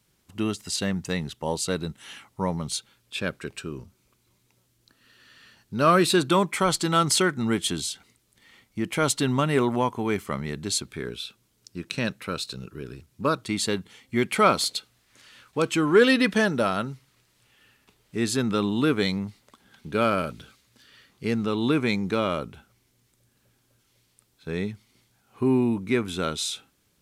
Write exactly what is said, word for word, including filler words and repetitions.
Do us the same things, Paul said in Romans chapter two. No, he says, don't trust in uncertain riches. You trust in money, it'll walk away from you. It disappears. You can't trust in it, really. But, he said, your trust, what you really depend on, is in the living God. In the living God. See? Who gives us